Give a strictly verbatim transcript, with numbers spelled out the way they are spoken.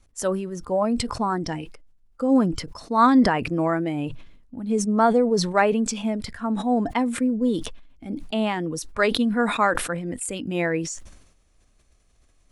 So he was going to Klondike, going to Klondike, Nora May, when his mother was writing to him to come home every week, and Anne was breaking her heart for him at Saint Mary's.